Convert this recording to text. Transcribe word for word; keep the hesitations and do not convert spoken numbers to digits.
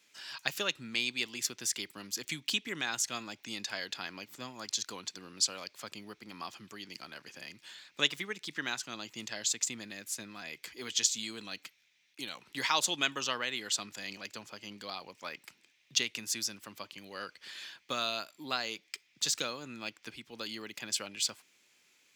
I feel like maybe at least with escape rooms, if you keep your mask on like the entire time, like don't like just go into the room and start like fucking ripping them off and breathing on everything. But like if you were to keep your mask on like the entire sixty minutes and like it was just you and like, you know, your household members already or something, like don't fucking go out with like Jake and Susan from fucking work. But like just go and like the people that you already kind of surround yourself